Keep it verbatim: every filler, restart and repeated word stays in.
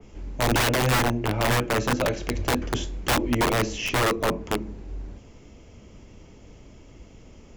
On the other hand, the higher prices are expected to stop U S shale output.